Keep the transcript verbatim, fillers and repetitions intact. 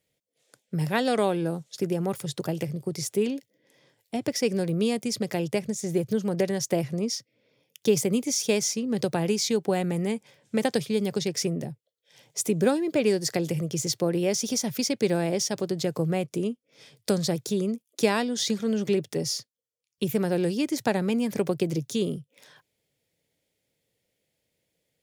Μεγάλο ρόλο στη διαμόρφωση του καλλιτεχνικού της στυλ έπαιξε η γνωριμία της με καλλιτέχνες της διεθνούς μοντέρνας τέχνης και η στενή της σχέση με το Παρίσι όπου έμενε μετά το χίλια εννιακόσια εξήντα. Στην πρώιμη περίοδο της καλλιτεχνικής της πορείας είχε σαφείς επιρροές από τον Τζακομέτη, τον Ζακίν και άλλους σύγχρονους γλύπτες. Η θεματολογία της παραμένει ανθρωποκεντρική,